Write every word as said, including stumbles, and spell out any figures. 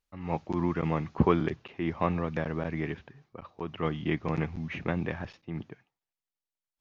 اما غرورمان کل کیهان را در بر گرفته و خود را یگانه هوشمند هستی می‌دانیم.